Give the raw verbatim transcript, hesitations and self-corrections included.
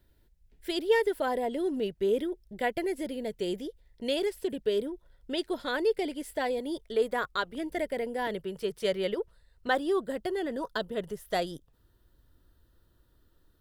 ఫిర్యాదు ఫారాలు మీ పేరు, ఘటన జరిగిన తేదీ, నేరస్థుడి పేరు, మీకు హాని కలిగిస్తాయని లేదా అభ్యంతరకరంగా అనిపించే చర్యలు మరియు ఘటనలను అభ్యర్థిస్తాయి.